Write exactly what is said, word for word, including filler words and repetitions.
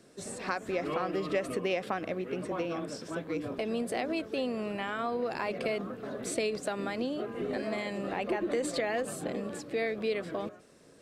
Just happy I found this dress today. I found everything today. I'm just so grateful. It means everything. Now I could save some money, and then I got this dress, and it's very beautiful.